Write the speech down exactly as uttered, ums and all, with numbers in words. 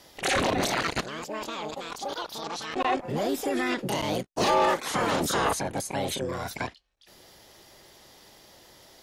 Later that day, you were calling saucer the station master.